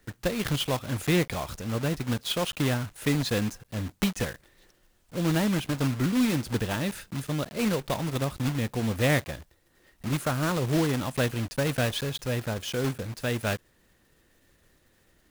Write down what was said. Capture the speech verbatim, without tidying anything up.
tegenslag en veerkracht. En dat deed ik met Saskia, Vincent en Pieter. Ondernemers met een bloeiend bedrijf die van de ene op de andere dag niet meer konden werken. En die verhalen hoor je in aflevering tweehonderdzesenzestig, tweehonderdzevenenvijftig en tweehonderdzevenenvijftig.